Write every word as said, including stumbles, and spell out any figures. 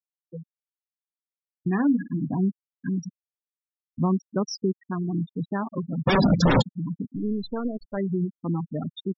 Naam aan dank aan het. Want dat stuk gaan we dan speciaal over. In de show notes kan je zien vanaf welk stuk